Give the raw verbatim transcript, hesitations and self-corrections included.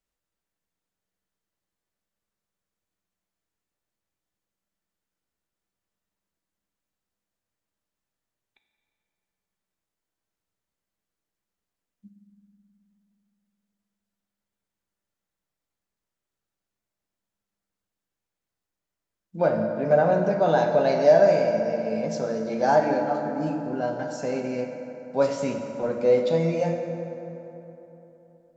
Bueno, primeramente con la, con la idea de, de eso, de llegar y ver una película, una serie, pues sí, porque de hecho hay días